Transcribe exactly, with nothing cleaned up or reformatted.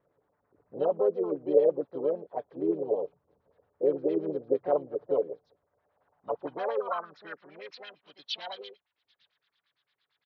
Nobody will be able to win a clean war, if they, even if they come victorious. But today, what I'm here for me, to Charlie,